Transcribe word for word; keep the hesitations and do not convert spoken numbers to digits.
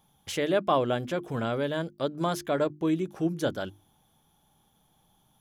खाशेल्या पावलांच्या खुणांवेल्यान अदमास काडप पयलीं खूब जातालें.